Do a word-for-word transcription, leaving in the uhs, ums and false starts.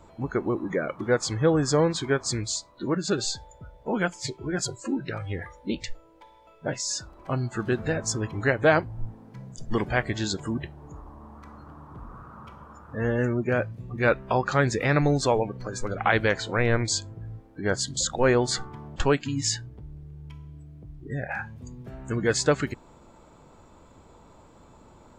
look at what we got. We got some hilly zones. We got some. What is this? Oh, we got some, we got some food down here. Neat. Nice. Unforbid that so they can grab that. Little packages of food. And we got we got all kinds of animals all over the place. Look at ibex rams. We got some squirrels, toikies. Yeah. Then we got stuff we can.